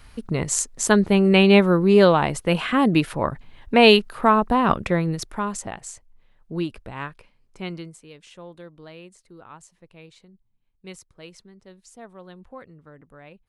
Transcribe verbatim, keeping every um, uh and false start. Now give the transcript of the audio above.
weakness, something they never realized they had before, may crop out during this process. Weak back, tendency of shoulder blades to ossification, misplacement of several important vertebrae,